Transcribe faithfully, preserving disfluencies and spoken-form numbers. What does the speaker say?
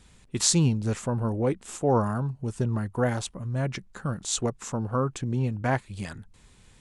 It seemed that from her white forearm within my grasp a magic current swept from her to me and back again.